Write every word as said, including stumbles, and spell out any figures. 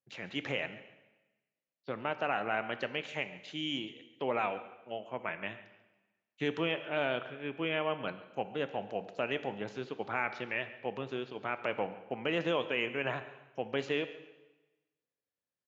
แข่งที่แผนส่วนมากตลาดออนไลน์มันจะไม่แข่งที่ตัวเรางงความหมายไหมคือพูดเออคือคือพูดง่ายๆว่าเหมือนผมเลือดผมผมตอนนี้ผมจะซื้อสุขภาพใช่ไหมผมเพิ่งซื้อสุขภาพไปผมผมไม่ได้ซื้อของตัวเองด้วยนะผมไปซื้อ